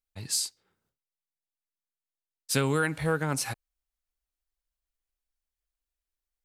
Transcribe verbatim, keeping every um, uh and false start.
Nice. So we're in Paragon's head.